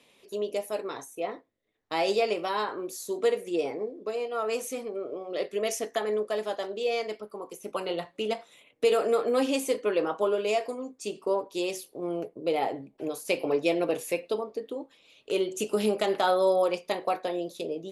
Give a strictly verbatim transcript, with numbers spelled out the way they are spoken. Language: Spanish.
química y farmacia. A ella le va mm, súper bien. Bueno, a veces mm, el primer certamen nunca les va tan bien, después como que se ponen las pilas, pero no, no es ese el problema. Pololea con un chico que es un, verá, no sé, como el yerno perfecto, ponte tú. El chico es encantador, está en cuarto año de ingeniería,